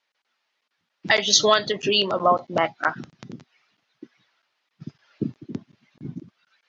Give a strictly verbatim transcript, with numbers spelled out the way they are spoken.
I just want to dream about Mecca.